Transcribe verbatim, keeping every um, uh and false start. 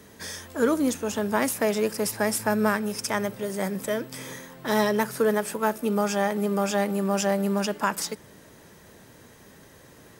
Również, proszę Państwa, jeżeli ktoś z Państwa ma niechciane prezenty, na które na przykład nie może, nie może, nie może, nie może patrzeć,